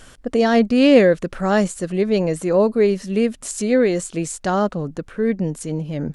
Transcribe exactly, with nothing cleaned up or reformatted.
But the idea of the price of living as the Orgreaves lived seriously startled the prudence in him.